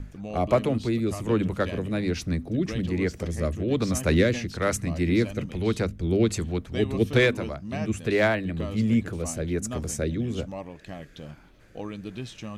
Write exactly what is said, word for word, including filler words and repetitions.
А потом появился вроде бы как уравновешенный Кучма, директор завода, настоящий красный директор, плоть от плоти вот, вот, вот этого индустриального великого Советского Союза.